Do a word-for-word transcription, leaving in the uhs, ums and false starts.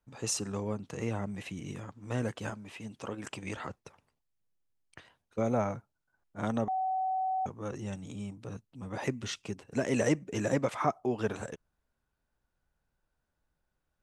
بحس اللي هو انت ايه يا عم، في ايه يا عم، مالك يا عم، في إيه؟ انت راجل كبير حتى. فلا، انا ب... يعني ايه ب... ما بحبش كده. لا، العيب العيبه في حقه غير الح-